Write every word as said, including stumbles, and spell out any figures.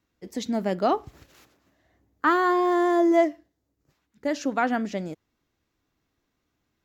coś nowego, ale też uważam, że nie.